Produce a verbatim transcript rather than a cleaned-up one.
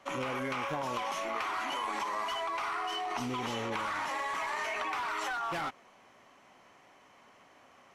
Whatever you want to call it. Nigga don't hear that.